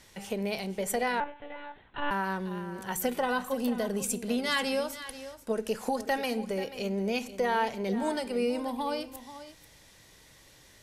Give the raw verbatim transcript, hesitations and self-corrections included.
Empezar a, a, a hacer trabajos interdisciplinarios, porque justamente en, esta, en el mundo en que vivimos hoy,